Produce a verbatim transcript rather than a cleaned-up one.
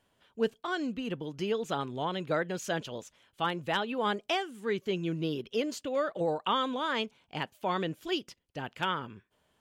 With unbeatable deals on lawn and garden essentials, find value on everything you need in-store or online at farm and fleet dot com.